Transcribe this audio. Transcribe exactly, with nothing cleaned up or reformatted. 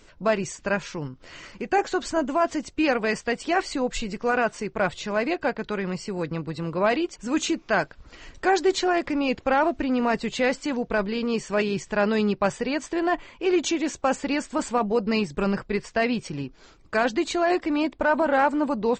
Борис Страшун. Итак, собственно, двадцать первая статья Всеобщей декларации прав человека, о которой мы сегодня будем говорить, звучит так. Каждый человек имеет право принимать участие в управлении своей страной непосредственно или через посредство свободно избранных представителей. Каждый человек имеет право равного доступа